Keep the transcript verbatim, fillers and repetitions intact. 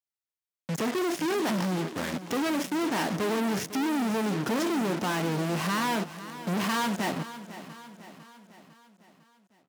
they're going to feel that heat burn. They're going to feel that. But when you're feeling really good in your body, when you have, you have that